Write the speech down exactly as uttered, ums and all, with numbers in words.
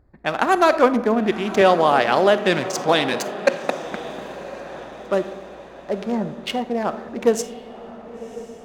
And I'm not going to go into detail why. I'll let them explain it. But again, check it out, because